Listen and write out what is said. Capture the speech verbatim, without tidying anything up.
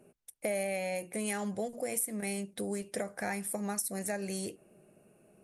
é, ganhar um bom conhecimento e trocar informações ali